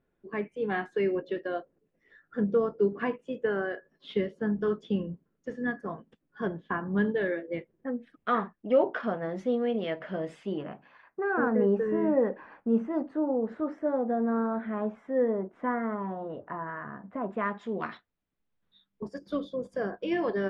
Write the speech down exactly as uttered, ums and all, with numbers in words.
读会计嘛，所以我觉得很多读会计的学生都挺就是那种很烦闷的人耶。嗯啊，有可能是因为你的科系嘞。那你对对对，是你是住宿舍的呢，还是在啊、在家住啊？我是住宿舍，因为我的